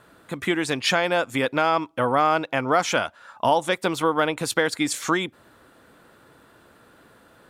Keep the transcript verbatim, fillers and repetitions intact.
computers in China, Vietnam, Iran, and Russia. All victims were running Kaspersky's free